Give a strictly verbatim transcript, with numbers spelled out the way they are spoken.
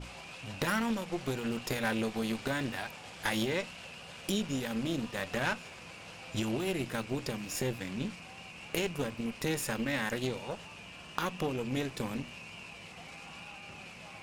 Dano mabubbero lutera lobo Uganda aye Idi Amin Dada, Yoweri Kaguta Museveni, Edward Mutesa Meario, Apollo Milton,